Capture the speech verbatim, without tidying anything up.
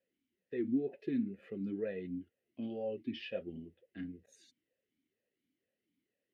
They walked in from the rain, all dishevelled and